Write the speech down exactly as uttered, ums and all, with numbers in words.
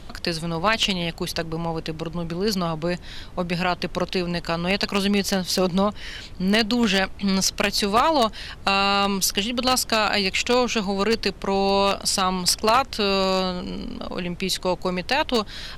Акти звинувачення, якусь, так би мовити, брудну білизну, аби обіграти противника. Ну, я так розумію, це все одно не дуже спрацювало. Скажіть, будь ласка, якщо вже говорити про сам склад Олімпійського комітету,